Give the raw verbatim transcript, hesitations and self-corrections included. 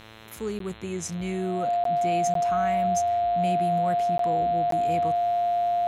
hopefully with these new days and times, maybe more people will be able